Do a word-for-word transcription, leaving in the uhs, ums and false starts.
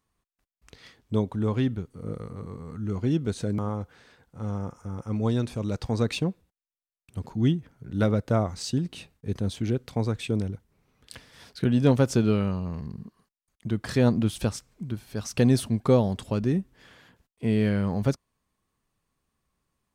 Donc le R I B, euh, le R I B, c'est un, un, un moyen de faire de la transaction. Donc oui, l'avatar Silk est un sujet transactionnel. Parce que l'idée en fait c'est de, de, créer un, de, se faire, de faire scanner son corps en trois D. Et euh, en fait,